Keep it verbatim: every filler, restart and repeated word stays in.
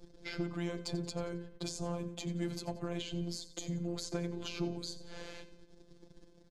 Should Rio Tinto decide to move its operations to more stable shores,